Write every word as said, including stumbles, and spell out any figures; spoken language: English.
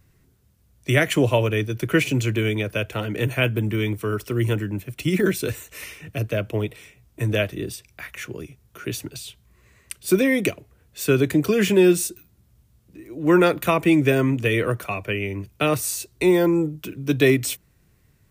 the actual holiday that the Christians are doing at that time and had been doing for three hundred fifty years at that point, and that is actually Christmas. So there you go. So the conclusion is, we're not copying them, they are copying us, and the dates